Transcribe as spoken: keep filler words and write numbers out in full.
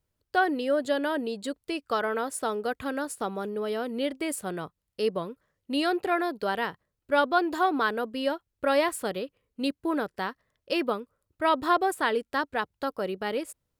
ତ ନିୟୋଜନ ନିଯୁକ୍ତିକରଣ ସଂଗଠନ ସମନ୍ୱୟ ନିର୍ଦ୍ଦେଶନ ଏବଂ ନିୟନ୍ତ୍ରଣ ଦ୍ୱାରା ପ୍ରବନ୍ଧ ମାନବୀୟ ପ୍ରୟାସରେ ନିପୁଣତା ଏବଂ ପ୍ରଭାବଶାଳୀତା ପ୍ରାପ୍ତ କରିବାରେ